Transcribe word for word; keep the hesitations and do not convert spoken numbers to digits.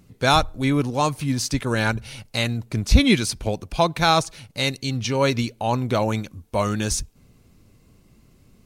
But we would love for you to stick around and continue to support the podcast and enjoy the ongoing bonus